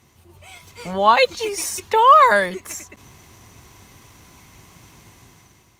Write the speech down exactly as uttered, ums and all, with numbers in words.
Why'd you start?